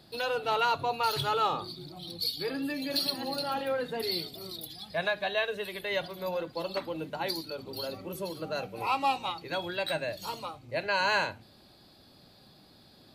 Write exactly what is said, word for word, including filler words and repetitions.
இருந்தாலும் அப்பா அம்மா இருந்தாலும் விருந்துங்கிறது மூணு நாளையோட சரி. ஏன்னா கல்யாணம் செய்துகிட்ட எப்பவுமே ஒரு பிறந்த பொண்ணு தாய் வீட்டுல இருக்க கூடாது, புருஷ வீட்டுல தான் இருக்கணும். ஆமா ஆமா, இதான் உள்ள கதை. ஆமா, ஏன்னா